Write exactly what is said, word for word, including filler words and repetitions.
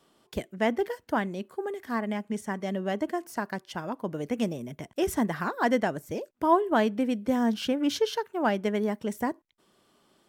වැදගත් වන්නේ කුමන කාරණයක් නිසාද යන වැදගත් සාකච්ඡාවක් ඔබ වෙත ගෙනෙන්නට. ඒ සඳහා අද දවසේ පෞල් වෛද්‍ය විද්‍යාංශයේ විශේෂඥ වෛද්‍යවරියක් ලෙසත්